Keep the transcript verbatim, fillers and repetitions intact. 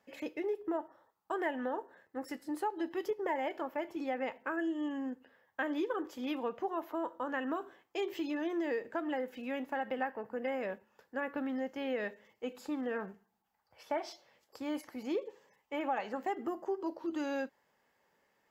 écrit uniquement en allemand. Donc c'est une sorte de petite mallette. En fait, il y avait un, un livre, un petit livre pour enfants en allemand et une figurine, euh, comme la figurine Falabella qu'on connaît euh, dans la communauté euh, Ekin euh, Flèche, qui est exclusive. Et voilà, ils ont fait beaucoup, beaucoup de...